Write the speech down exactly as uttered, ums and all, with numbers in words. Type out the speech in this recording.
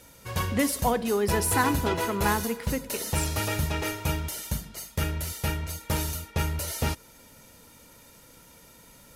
This audio is a sample from Maverick Fit Kids.